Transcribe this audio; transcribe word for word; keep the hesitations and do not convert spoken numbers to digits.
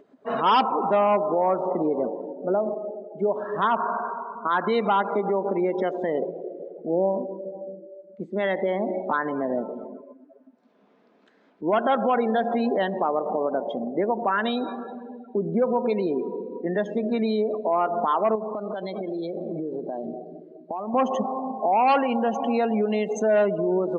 Half the was creature, मतलब जो half आधे भाग के जो क्रिएचर्स है वो किसमें रहते हैं, पानी में रहते हैं। Water for industry and power production, देखो पानी उद्योगों के लिए, इंडस्ट्री के लिए और पावर उत्पन्न करने के लिए यूज होता है। Almost all industrial units use